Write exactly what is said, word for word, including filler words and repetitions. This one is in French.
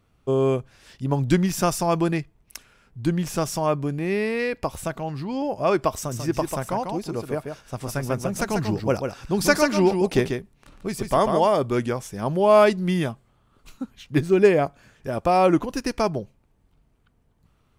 Euh, il manque deux mille cinq cents abonnés. deux mille cinq cents abonnés par cinquante jours. Ah oui, par cinq, divisé par cinquante, oui, ça doit faire cinq fois cinq, vingt-cinq, cinquante jours. Voilà. voilà. Donc, Donc cinquante, cinquante jours, ok. okay. Oui, c'est oui, pas un mois, un... bug, hein. C'est un mois et demi. Hein. Je suis désolé. Hein. Et pas... Le compte était pas bon.